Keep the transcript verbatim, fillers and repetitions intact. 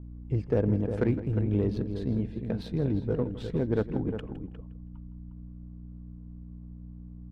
Il termine free in inglese significa sia libero sia gratuito.